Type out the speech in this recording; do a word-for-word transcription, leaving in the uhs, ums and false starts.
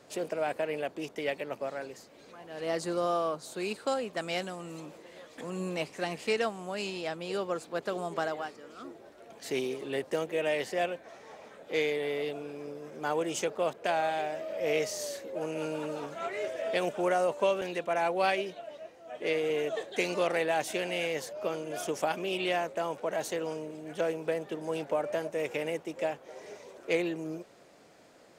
Trabajar en la pista y acá en los corrales. Bueno, le ayudó su hijo y también un, un extranjero muy amigo, por supuesto, como un paraguayo, ¿no? Sí, le tengo que agradecer. Eh, Mauricio Costa es un, es un jurado joven de Paraguay. Eh, tengo relaciones con su familia, estamos por hacer un joint venture muy importante de genética. Él